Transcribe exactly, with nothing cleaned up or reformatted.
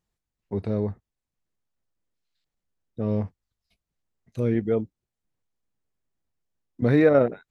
اوتاوا. اه. طيب يلا. ما هي